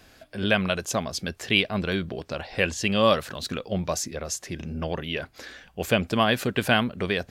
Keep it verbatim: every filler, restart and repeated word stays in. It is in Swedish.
lämnade tillsammans med tre andra ubåtar Helsingör för de skulle ombaseras till Norge. Och femte maj fyrtiofem då vet